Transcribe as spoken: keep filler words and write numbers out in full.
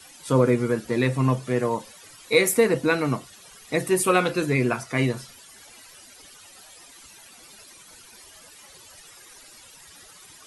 sobrevive el teléfono, pero este de plano no. Este solamente es de las caídas.